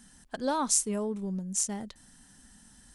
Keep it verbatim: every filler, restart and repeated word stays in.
At last the old woman said,